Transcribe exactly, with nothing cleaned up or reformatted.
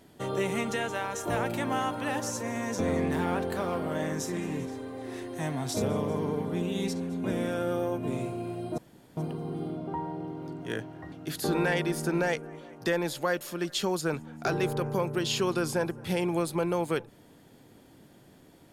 The angels are stacking my blessings in hard currencies, and my stories will be. Yeah, if tonight is the night, then it's rightfully chosen. I lived upon great shoulders and the pain was maneuvered.